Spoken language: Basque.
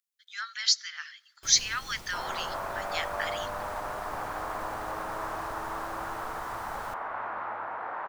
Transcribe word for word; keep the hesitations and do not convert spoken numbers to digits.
Joan bestera, ikusi hau eta hori, baina arin.